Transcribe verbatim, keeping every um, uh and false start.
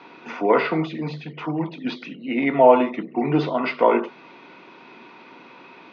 Forschungsinstitut ist die ehemalige Bundesanstalt